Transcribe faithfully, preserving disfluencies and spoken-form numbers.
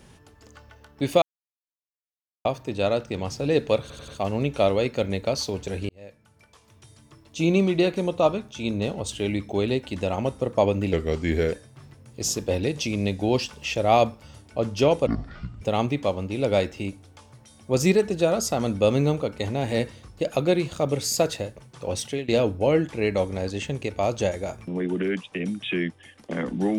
विफाक तिजारत के मसले पर कानूनी कार्रवाई करने का सोच रही है। चीनी मीडिया के मुताबिक चीन ने ऑस्ट्रेलियाई कोयले की दरामद पर पाबंदी लगा दी है। इससे पहले चीन ने गोश्त, शराब और जौ पर दरामदी पाबंदी लगाई थी। वज़ीर तिजारत साइमन बर्मिंघम का कहना है कि अगर ये खबर सच है तो ऑस्ट्रेलिया वर्ल्ड ट्रेड ऑर्गेनाइजेशन के पास जाएगा। We would urge them to uh, rule